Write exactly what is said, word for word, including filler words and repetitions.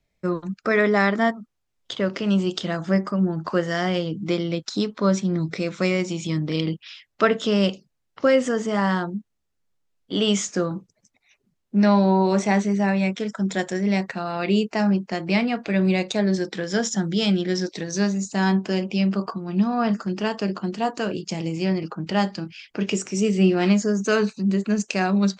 Pero, pero la verdad, creo que ni siquiera fue como cosa de- del equipo, sino que fue decisión de él. Porque, pues, o sea, listo. No, o sea, se sabía que el contrato se le acaba ahorita, a mitad de año, pero mira que a los otros dos también, y los otros dos estaban todo el tiempo como, no, el contrato, el contrato, y ya les dieron el contrato, porque es que si se iban esos dos, entonces nos quedábamos